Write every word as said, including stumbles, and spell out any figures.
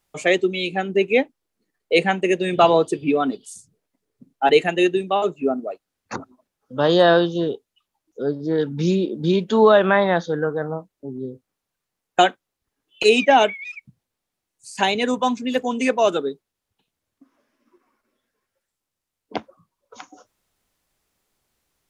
বসাই তুমি এখান থেকে এখান থেকে তুমি পাবা হচ্ছে ভি ওয়ান এক্স আর এখান থেকে তুমি পাবা ভি ওয়ান ওয়াই। ভাইয়া ওই যে ওই যে V V two Y minus হলো কেন? ওই যে কারণ এইটার সাইনের উপাংশ নিলে কোন দিকে পাওয়া যাবে?